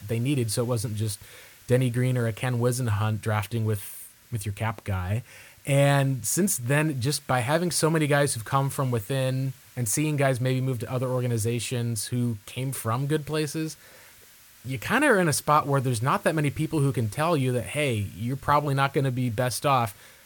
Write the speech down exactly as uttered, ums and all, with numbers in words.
they needed. So it wasn't just Denny Green or a Ken Whisenhunt drafting with, with your cap guy. And since then, just by having so many guys who've come from within and seeing guys maybe move to other organizations who came from good places, you kind of are in a spot where there's not that many people who can tell you that, hey, you're probably not going to be best off